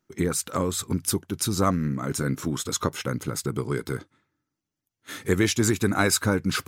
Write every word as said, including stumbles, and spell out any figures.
erst aus und zuckte zusammen, als sein Fuß das Kopfsteinpflaster berührte. Er wischte sich den eiskalten